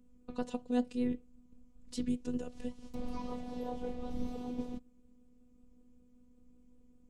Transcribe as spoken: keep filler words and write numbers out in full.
아까 타코야키 집이 있던데 앞에.